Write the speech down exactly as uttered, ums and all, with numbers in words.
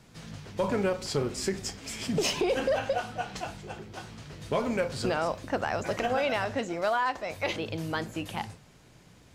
Welcome to episode sixteen. Welcome to episode... No, because I was looking away now because you were laughing. In Muncie,